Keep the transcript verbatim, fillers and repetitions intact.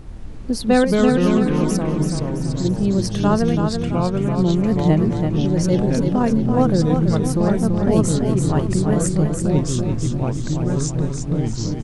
This very, very evening, when he was traveling among the ten, he was able to find water in whatsoever place he might be resting.